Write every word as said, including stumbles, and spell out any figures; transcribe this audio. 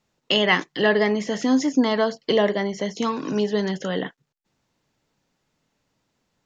Era la Organización Cisneros y la Organización Miss Venezuela.